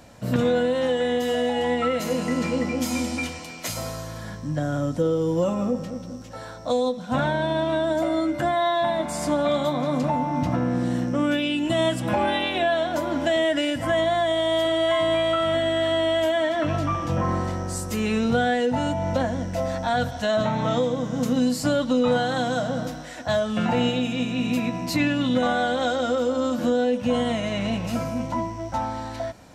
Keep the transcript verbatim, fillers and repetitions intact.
Now the world of hundred songs ring as clear than it's end. Still I look back after loss of love. I live to love again.